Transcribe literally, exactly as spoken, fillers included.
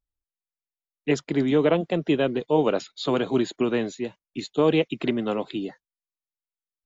Escribió gran cantidad de obras sobre jurisprudencia, historia y criminología.